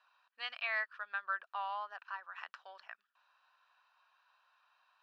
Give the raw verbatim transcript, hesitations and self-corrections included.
Then Eric remembered all that Ivor had told him.